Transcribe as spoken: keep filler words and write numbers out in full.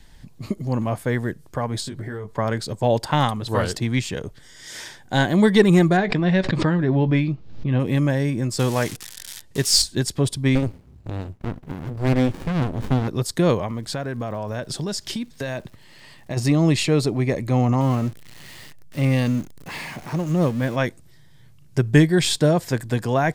one of my favorite, probably superhero products of all time as far right. as T V show. Uh, and we're getting him back, and they have confirmed it will be, you know, M A, and so like it's it's supposed to be really. Let's go! I'm excited about all that. So let's keep that as the only shows that we got going on. And I don't know, man. Like the bigger stuff, the the Galactic